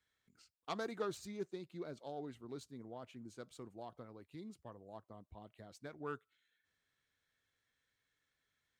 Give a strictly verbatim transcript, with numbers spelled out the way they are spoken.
I'm Eddie Garcia. Thank you, as always, for listening and watching this episode of Locked On L A Kings, part of the Locked On Podcast Network.